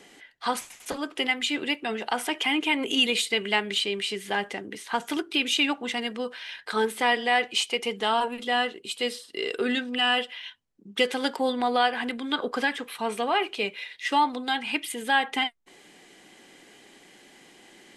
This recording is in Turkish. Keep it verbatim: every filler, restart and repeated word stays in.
Hastalık denen bir şey üretmiyormuş. Aslında kendi kendini iyileştirebilen bir şeymişiz zaten biz. Hastalık diye bir şey yokmuş. Hani bu kanserler, işte tedaviler, işte e, ölümler, yatalak olmalar, hani bunlar o kadar çok fazla var ki şu an bunların hepsi zaten